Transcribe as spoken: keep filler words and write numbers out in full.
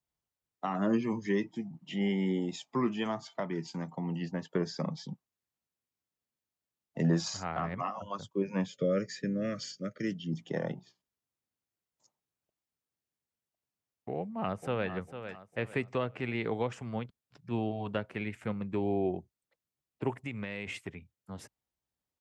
arranja um jeito de explodir nossa cabeça, né? Como diz na expressão, assim. Eles ah, amarram é umas coisas na história que você, nossa, não acredita que era isso. Pô, massa, Pô, velho. Massa, velho. É feito aquele... Eu gosto muito do, daquele filme do Truque de Mestre. Não sei